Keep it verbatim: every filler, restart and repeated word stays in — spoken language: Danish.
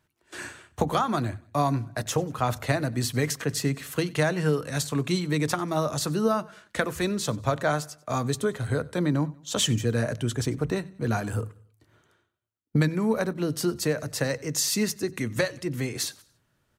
Programmerne om atomkraft, cannabis, vækstkritik, fri kærlighed, astrologi, vegetarmad osv. kan du finde som podcast, og hvis du ikke har hørt dem endnu, så synes jeg da, at du skal se på det ved lejlighed. Men nu er det blevet tid til at tage et sidste gevaldigt væs.